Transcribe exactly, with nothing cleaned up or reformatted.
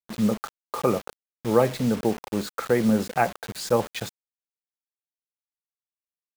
McCulloch. Writing the book was Kramer's act of self-justification.